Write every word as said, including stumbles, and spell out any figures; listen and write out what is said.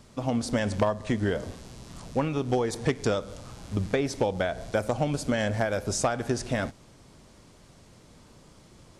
The homeless man's barbecue grill. One of the boys picked up the baseball bat that the homeless man had at the side of his camp.